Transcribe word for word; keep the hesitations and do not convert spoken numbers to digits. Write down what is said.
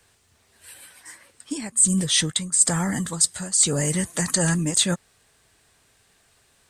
He had seen the shooting star and was persuaded that a meteor